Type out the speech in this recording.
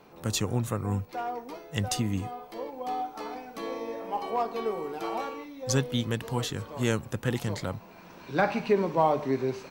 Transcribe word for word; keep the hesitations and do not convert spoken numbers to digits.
but your own front room and T V. Z B met Porsche here at the Pelican Club. Lucky came about with this